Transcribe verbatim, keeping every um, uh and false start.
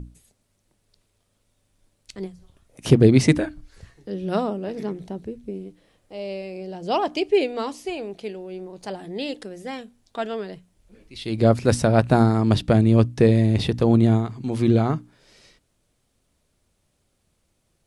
אני אעזור. כבייביסיטר? לא, לא הקדמת, פיפי. לעזור לה, טיפים, מה עושים? כאילו, היא רוצה להעניק וזה, כל דבר מלא. שהגבת לשרת המשפעניות שטעוניה מובילה.